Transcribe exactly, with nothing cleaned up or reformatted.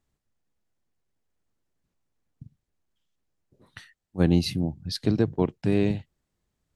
Buenísimo. Es que el deporte